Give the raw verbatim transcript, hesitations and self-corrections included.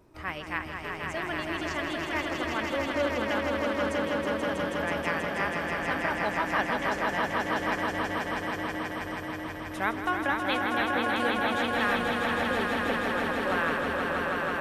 ไทยค่ะซึ่งวันนี้มีดิฉันอีกการกำลังวันรุ่งเพื่อคุณรับรู้ความสนุกสนานของรายการสำหรับหัวข้อข่าวที่ข่าวทรัมป์ต้อนรับเนทันยาฮูในวอชิงตัน